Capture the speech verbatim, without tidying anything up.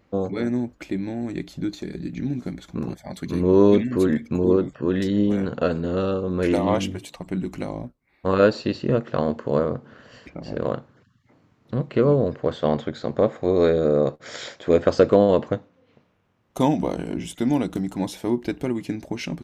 Non. Ouais, non, Clément, il y a qui d'autre? Il y, a il y a du monde quand même, parce qu'on Hmm. pourrait faire un truc avec beaucoup de Maud, monde, ça va Paul- être cool. Maud, Ouais. Pauline, Anna, Clara, je sais pas Maëlyn. si tu te rappelles de Clara. Ouais, si, si, ouais, clairement, on pourrait, ouais. C'est Clara. vrai. Ok, ouais, ouais, on pourrait se faire un truc sympa. Faudrait, euh, tu voudrais faire ça quand après? Quand? Bah, justement, là, comme il commence à faire beau, peut-être pas le week-end prochain,